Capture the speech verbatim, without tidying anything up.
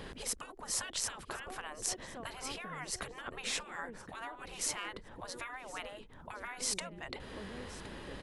He spoke with such self-confidence that his hearers could not be sure whether what he said was very witty or very stupid.